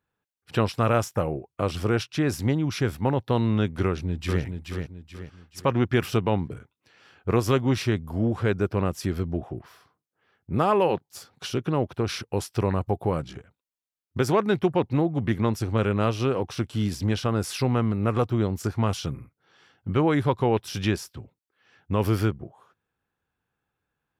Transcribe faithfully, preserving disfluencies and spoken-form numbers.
Wciąż narastał, aż wreszcie zmienił się w monotonny, groźny dźwięk. Spadły pierwsze bomby. Rozległy się głuche detonacje wybuchów. „Nalot!” krzyknął ktoś ostro na pokładzie. Bezładny tupot nóg biegnących marynarzy, okrzyki zmieszane z szumem nadlatujących maszyn. Było ich około trzydziestu. Nowy wybuch.